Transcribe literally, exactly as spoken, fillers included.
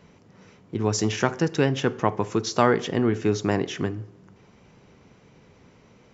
It was instructed to ensure proper food storage and refuse management